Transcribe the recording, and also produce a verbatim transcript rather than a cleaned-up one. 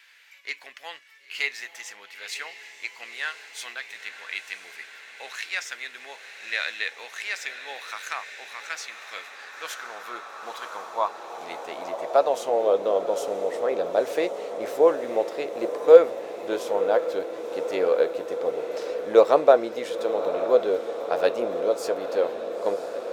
et comprendre quelles étaient ses motivations et combien son acte était, était mauvais. Ochia, ça vient du mot, Ochia, c'est le mot Ochacha. Ochacha, c'est une preuve. Lorsque l'on veut montrer qu'en quoi il n'était il était pas dans son, dans, dans son bon chemin, il a mal fait, il faut lui montrer les preuves de son acte qui était, euh, qui était pas bon. Le Rambam, il dit justement dans les lois de Avadim, les lois de serviteurs, comme